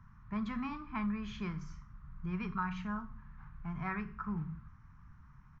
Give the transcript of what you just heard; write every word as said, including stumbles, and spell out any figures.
Benjamin Henry Sheares, David Marshall, and Eric Khoo.